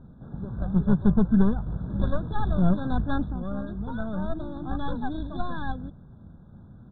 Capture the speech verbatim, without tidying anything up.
C'est populaire. C'est local, ouais. On a plein de chansons. Ouais, on a Julien.